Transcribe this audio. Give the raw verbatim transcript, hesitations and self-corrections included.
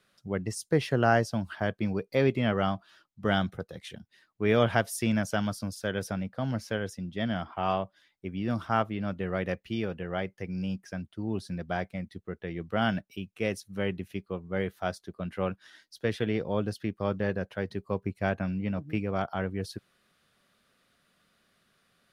where they specialize on helping with everything around brand protection. We all have seen as Amazon sellers and e-commerce sellers in general how if you don't have, you know, the right I P or the right techniques and tools in the back end to protect your brand, it gets very difficult, very fast to control, especially all those people out there that try to copycat and, you know, mm-hmm. pick up out of your